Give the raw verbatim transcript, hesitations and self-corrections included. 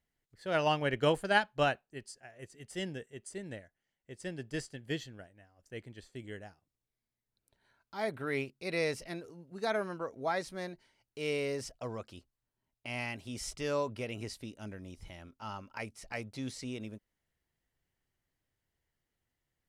We still got a long way to go for that, but it's uh, it's it's in the it's in there. It's in the distant vision right now if they can just figure it out. I agree. It is. And we got to remember Wiseman is a rookie and he's still getting his feet underneath him. Um, I, I do see, and even